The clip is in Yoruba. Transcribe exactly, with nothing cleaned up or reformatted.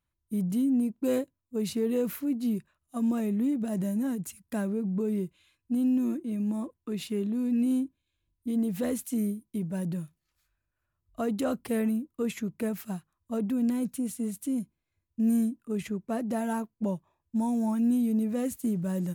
Ìdí ni pé òṣèré fújì ọmọ ìlú Ìbàdàn náà ti kàwé-gboyè nínú ìmọ̀ òṣèlú ní Yunifásítì Ìbàdàn. Ọjọ́ kẹrin oṣù kẹfà ọdún nineteen sixteen ni Òṣùpá darapọ̀ mọ́ wọn ní Yunifásítì Ìbàdàn.